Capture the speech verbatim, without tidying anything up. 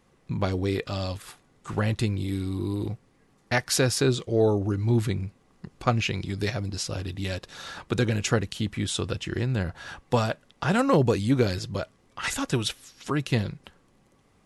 by way of granting you accesses or removing, punishing you. They haven't decided yet, but they're going to try to keep you so that you're in there. But I don't know about you guys, but I thought that was freaking